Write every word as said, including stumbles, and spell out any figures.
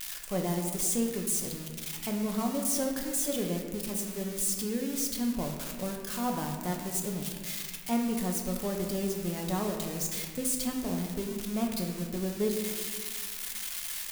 for that is the sacred city, and Muhammad so considered it because of the mysterious temple, or Kaaba, that was in it, and because before the days of the idolaters, this temple had been connected with the religion.